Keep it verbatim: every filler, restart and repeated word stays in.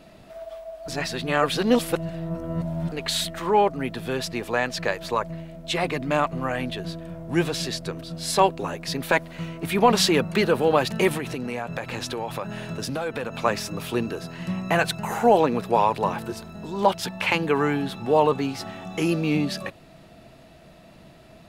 Zasajnjar is a nilfit. An extraordinary diversity of landscapes like jagged mountain ranges, river systems, salt lakes. In fact, if you want to see a bit of almost everything the outback has to offer, there's no better place than the Flinders. And it's crawling with wildlife. There's lots of kangaroos, wallabies, emus,